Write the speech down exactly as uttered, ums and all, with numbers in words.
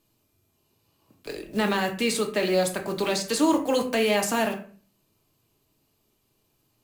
nämä tissuttelijoista, kun tulee sitten suurkuluttajia ja sairaat